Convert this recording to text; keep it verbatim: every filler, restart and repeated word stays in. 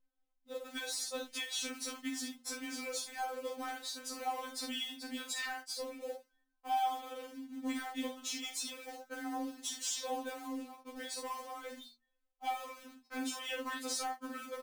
This addiction to music, to business, we have no management to allow it to be, to be attacked so more. Um, we have the opportunity and hope now to slow down the race of our lives. Um, and to reiterate the sacrament of